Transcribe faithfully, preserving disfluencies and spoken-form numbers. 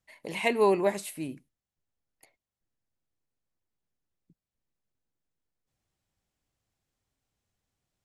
الحلو والوحش فيه.